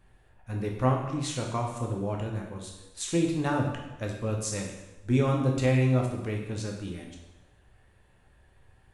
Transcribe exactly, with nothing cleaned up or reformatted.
And they promptly struck off for the water that was straightened out, as Bert said, beyond the tearing of the breakers at the edge.